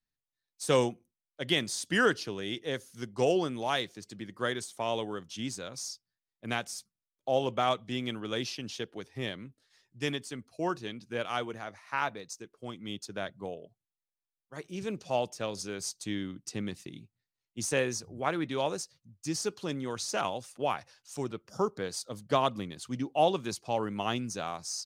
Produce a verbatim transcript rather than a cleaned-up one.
So again, spiritually, if the goal in life is to be the greatest follower of Jesus, and that's all about being in relationship with him, then it's important that I would have habits that point me to that goal, right? Even Paul tells this to Timothy. He says, why do we do all this? Discipline yourself. Why? For the purpose of godliness. We do all of this, Paul reminds us,